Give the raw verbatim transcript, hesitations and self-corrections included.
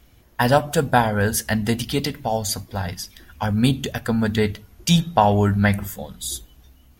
Adapter barrels and dedicated power supplies are made to accommodate T-powered microphones.